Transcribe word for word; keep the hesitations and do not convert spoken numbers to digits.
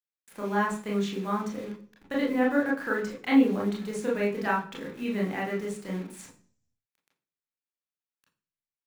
It's the last thing she wanted, but it never occurred to anyone to disobey the doctor, even at a distance.